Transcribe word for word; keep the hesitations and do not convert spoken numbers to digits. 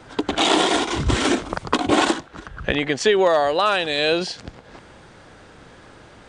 And you can see where our line is.